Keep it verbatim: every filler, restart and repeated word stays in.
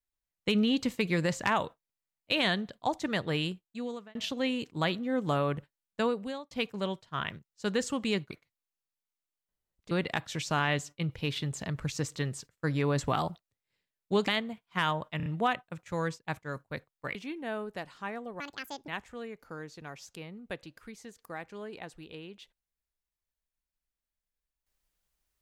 They need to figure this out. And ultimately, you will eventually lighten your load, though it will take a little time. So this will be a good exercise in patience and persistence for you as well. We'll get in how and what of chores after a quick break. Did you know that hyaluronic acid naturally occurs in our skin but decreases gradually as we age?